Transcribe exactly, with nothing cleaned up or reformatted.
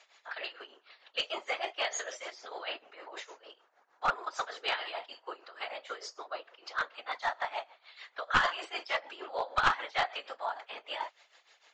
खड़ी हुई, लेकिन जहर के असर से स्नो वाइट बेहोश हो गई और वो समझ में आ गया कि कोई तो है जो स्नो वाइट की जान लेना चाहता है। तो आगे से जब भी वो बाहर जाते तो बहुत एहतियात